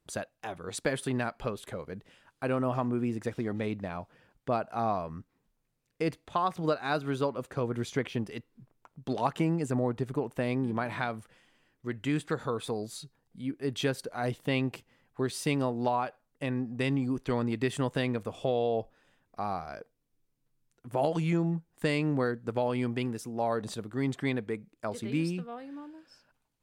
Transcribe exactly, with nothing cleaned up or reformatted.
set ever, especially not post-COVID. I don't know how movies exactly are made now, but um, it's possible that as a result of COVID restrictions, it blocking is a more difficult thing. You might have reduced rehearsals. You it just I think we're seeing a lot, and then you throw in the additional thing of the whole uh, volume thing, where the volume being this large instead of a green screen, a big L C D. Did they use the volume on this?